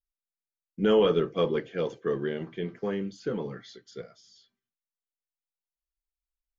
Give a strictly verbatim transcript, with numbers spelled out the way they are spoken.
No other public health program can claim similar success.